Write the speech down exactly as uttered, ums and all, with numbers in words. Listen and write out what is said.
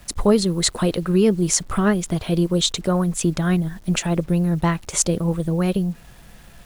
Poyser was quite agreeably surprised that Hetty wished to go and see Dinah and try to bring her back to stay over the wedding.